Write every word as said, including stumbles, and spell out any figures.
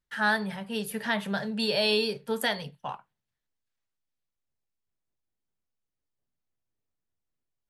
它你还可以去看什么 N B A 都在那块儿。